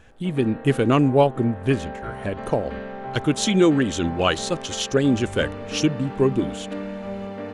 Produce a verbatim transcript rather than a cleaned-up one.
Even if an unwelcome visitor had called, I could see no reason why such a strange effect should be produced.